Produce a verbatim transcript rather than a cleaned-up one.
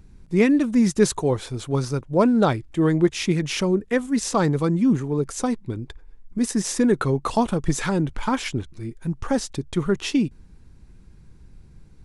The end of these discourses was that one night during which she had shown every sign of unusual excitement, Missus Sinico caught up his hand passionately and pressed it to her cheek.